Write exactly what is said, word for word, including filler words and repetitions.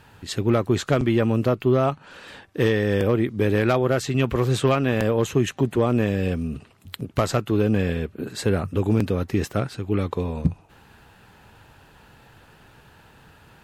Sekulako iskanbila montatu da, e, hori, bere elaborazio prozesuan e, oso izkutuan e, pasatu den, e, zera, dokumento bati, ez da, sekulako...